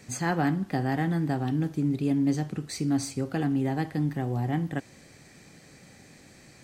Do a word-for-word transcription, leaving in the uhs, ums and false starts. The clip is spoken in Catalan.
Pensaven que d'ara en endavant no tindrien més aproximació que la mirada que encreuaren